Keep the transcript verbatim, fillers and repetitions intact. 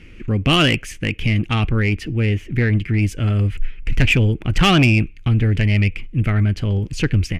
robotics that can operate with varying degrees of contextual autonomy under dynamic environmental circumstances.